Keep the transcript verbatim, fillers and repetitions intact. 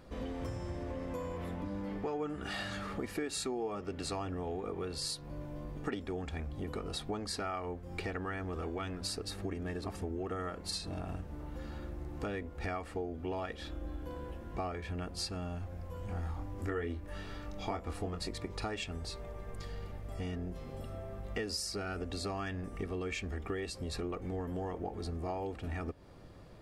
Well, when we first saw the design rule, it was pretty daunting. You've got this wing sail catamaran with a wing that sits forty metres off the water. It's a big, powerful, light boat, and it's uh, uh, very high performance expectations. And as uh, the design evolution progressed and you sort of look more and more at what was involved and how the